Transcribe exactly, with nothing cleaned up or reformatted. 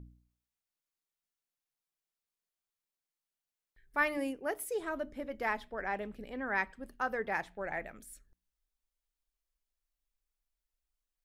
Finally, let's see how the Pivot Dashboard item can interact with other dashboard items.